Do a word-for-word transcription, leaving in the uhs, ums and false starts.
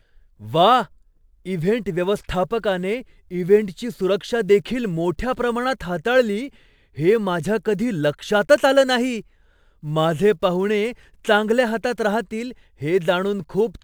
व्वा! इव्हेंट व्यवस्थापकाने इव्हेंटची सुरक्षा देखील मोठ्या प्रमाणात हाताळली हे माझ्या कधी लक्षातच आलं नाही. माझे पाहुणे चांगल्या हातात राहतील हे जाणून खूप